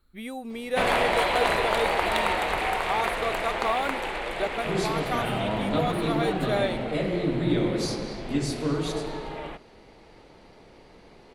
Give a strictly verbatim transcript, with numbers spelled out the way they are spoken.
View मिररमे देखैत रहैत छी, खास कऽ तखन जखन पाछा सिटी बस रहैत छै।